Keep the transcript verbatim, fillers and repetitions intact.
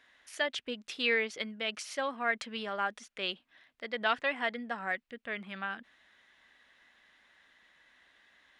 Such big tears and begged so hard to be allowed to stay that the doctor hadn't the heart to turn him out.